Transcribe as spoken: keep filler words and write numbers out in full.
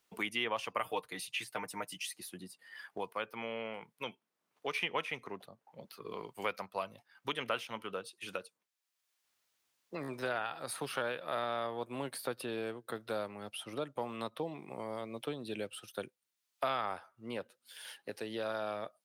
по идее, ваша проходка, если чисто математически судить. Вот, поэтому, ну, очень-очень круто вот, в этом плане. Будем дальше наблюдать и ждать. Да, слушай, а вот мы, кстати, когда мы обсуждали, по-моему, на том, на той неделе обсуждали. А, нет, это я